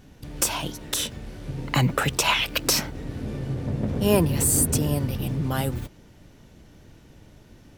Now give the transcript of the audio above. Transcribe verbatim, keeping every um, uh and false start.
Take and protect. And you're standing in my